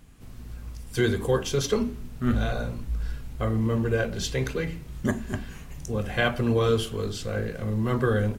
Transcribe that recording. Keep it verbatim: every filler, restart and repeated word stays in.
through the court system. Mm-hmm. Um, I remember that distinctly. What happened was, was I, I remember in